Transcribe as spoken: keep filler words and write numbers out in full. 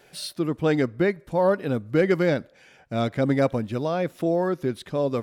that are playing a big part in a big event uh, coming up on July fourth. It's called the